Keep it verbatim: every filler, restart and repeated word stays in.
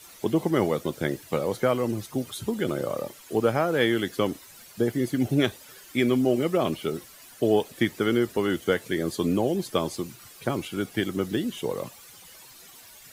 Och då kommer jag ihåg att man tänkte på det. Vad ska alla de här skogshuggarna göra? Och det här är ju liksom, det finns ju många, inom många branscher. Och tittar vi nu på utvecklingen så någonstans så kanske det till och med blir så då.